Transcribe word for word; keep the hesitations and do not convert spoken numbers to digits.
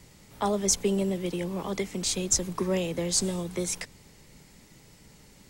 All of us being in the video, we're all different shades of gray. There's no this